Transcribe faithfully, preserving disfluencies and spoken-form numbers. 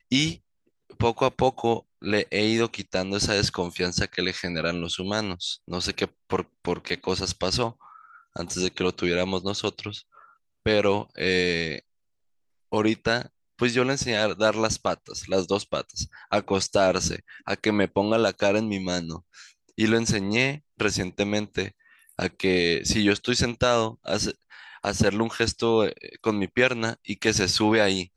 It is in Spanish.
y poco a poco le he ido quitando esa desconfianza que le generan los humanos. No sé qué por, por qué cosas pasó antes de que lo tuviéramos nosotros, pero eh, ahorita, pues yo le enseñé a dar las patas, las dos patas, a acostarse, a que me ponga la cara en mi mano. Y lo enseñé recientemente a que si yo estoy sentado, hace- hacerle un gesto eh, con mi pierna y que se sube ahí.